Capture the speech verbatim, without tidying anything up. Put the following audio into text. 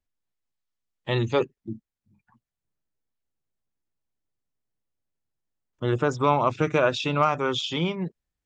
الف... اللي فاز بأمم أفريقيا ألفين وواحد وعشرين.